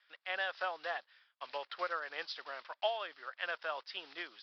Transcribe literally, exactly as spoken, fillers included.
N F L Net on both Twitter and Instagram for all of your N F L team news.